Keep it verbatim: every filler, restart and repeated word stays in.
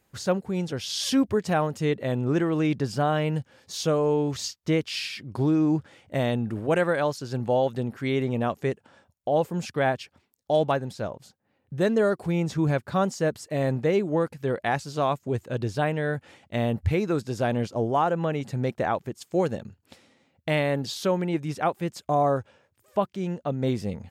Some queens are super talented and literally design, sew, stitch, glue, and whatever else is involved in creating an outfit all from scratch, all by themselves. Then there are queens who have concepts and they work their asses off with a designer and pay those designers a lot of money to make the outfits for them. And so many of these outfits are fucking amazing.